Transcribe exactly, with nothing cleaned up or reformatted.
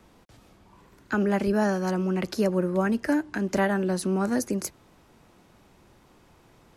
Amb l'arribada de la monarquia borbònica entraren les modes d'inspiració.